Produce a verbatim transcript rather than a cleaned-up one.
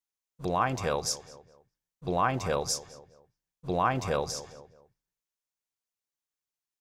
Blind Hills, Blind Hills, Blind Hills.